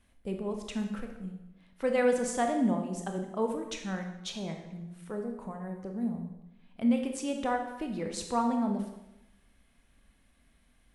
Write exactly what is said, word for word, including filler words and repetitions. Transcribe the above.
They both turned quickly, for there was a sudden noise of an overturned chair in the further corner of the room, and they could see a dark figure sprawling on the floor.